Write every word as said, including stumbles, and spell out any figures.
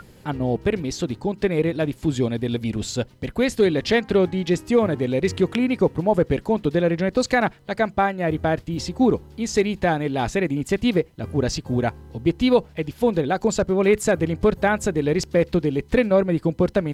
hanno permesso di contenere la diffusione del virus. Per questo il Centro di Gestione del Rischio Clinico promuove per conto della Regione Toscana la campagna Riparti Sicuro, inserita nella serie di iniziative La Cura Sicura. Obiettivo è diffondere la consapevolezza dell'importanza del rispetto delle tre norme di comportamento